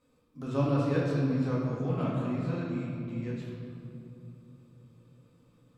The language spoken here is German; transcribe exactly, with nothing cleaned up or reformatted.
Besonders jetzt in dieser Corona-Krise, die die jetzt